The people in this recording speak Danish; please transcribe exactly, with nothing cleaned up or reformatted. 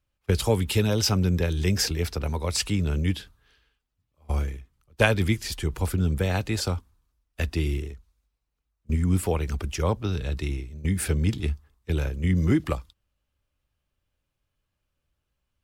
For jeg tror, vi kender alle sammen den der længsel efter, der må godt ske noget nyt. Og, og der er det vigtigste jo at prøve at finde ud af, hvad er det så? Er det nye udfordringer på jobbet? Er det en ny familie? Eller nye møbler?